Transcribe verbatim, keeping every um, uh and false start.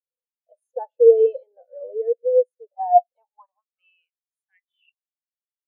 especially in the earlier piece, because it would have made such